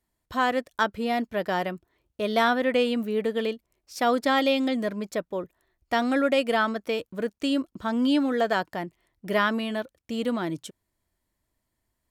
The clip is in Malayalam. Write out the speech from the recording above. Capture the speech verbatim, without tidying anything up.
ഭാരത് അഭിയാൻ പ്രകാരം എല്ലാവരുടെയും വീടുകളിൽ ശൗചാലയങ്ങൾ നിർമ്മിച്ചപ്പോൾ തങ്ങളുടെ ഗ്രാമത്തെ വൃത്തിയും ഭംഗിയുമുള്ളതാക്കാൻ ഗ്രാമീണർ തീരുമാനിച്ചു.